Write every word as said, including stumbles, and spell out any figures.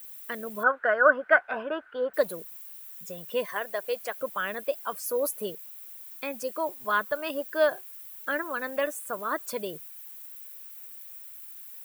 अनुभव कयो हिक अहिड़े केक जो जंहिंखे हर दफ़े चख पाइण ते अफ़सोस थिए ऐं जेको वात में हिक अणवणंदड़ सवादु छॾे।